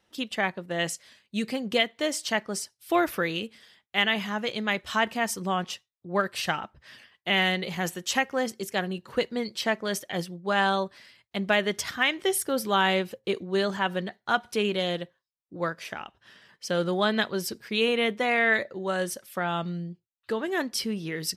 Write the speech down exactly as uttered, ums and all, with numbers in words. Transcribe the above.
keep track of this. You can get this checklist for free, and I have it in my podcast launch workshop. And it has the checklist. It's got an equipment checklist as well. And by the time this goes live, it will have an updated workshop. So the one that was created there was from going on two years